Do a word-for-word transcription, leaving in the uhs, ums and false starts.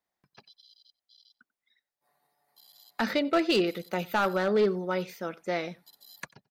A chyn bo hir daeth awel eilwaith o'r de.